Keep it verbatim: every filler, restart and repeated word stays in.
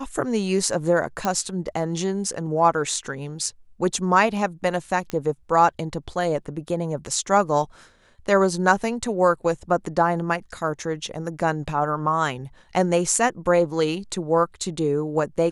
from the use of their accustomed engines and water streams, which might have been effective if brought into play at the beginning of the struggle, there was nothing to work with but the dynamite cartridge and the gunpowder mine, and they set bravely to work to do what they